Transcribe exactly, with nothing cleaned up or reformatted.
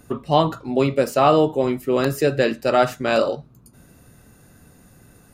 punk muy pesado con influencias del thrash metal.